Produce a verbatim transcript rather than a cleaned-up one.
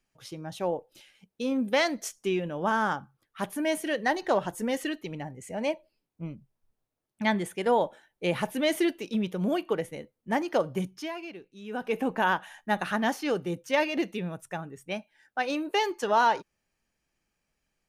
してみましょう。invent っていうのは発明する、何かを発明するって意味なんですよね。うん。なんですけど、えー発明するって意味ともう一個ですね、何かをでっち上げる、言い訳とか、なんか話をでっち上げるっていう意味も使うんですね。まあ、invent は